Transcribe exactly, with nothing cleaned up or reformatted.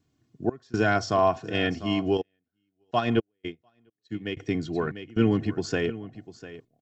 works his ass off, and he will find a way to make things work, even when people say it.